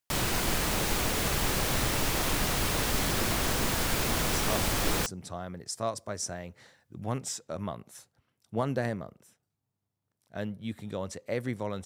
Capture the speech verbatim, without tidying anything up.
Starts with some time, and it starts by saying once a month, one day a month, and you can go onto every volunteer